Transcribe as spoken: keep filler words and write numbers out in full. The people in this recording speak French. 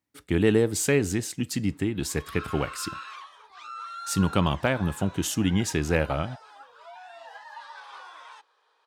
que l'élève saisisse l'utilité de cette rétroaction. Si nos commentaires ne font que souligner ces erreurs,